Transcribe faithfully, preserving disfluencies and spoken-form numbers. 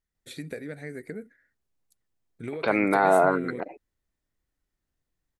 عشرين تقريبا، حاجه زي كده. اللي هو كان كان كان آه، اسمه